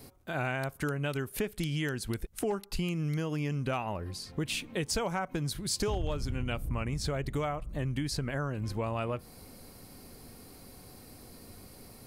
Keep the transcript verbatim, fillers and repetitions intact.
Uh, after another fifty years with fourteen million dollars, which it so happens still wasn't enough money, so I had to go out and do some errands while I left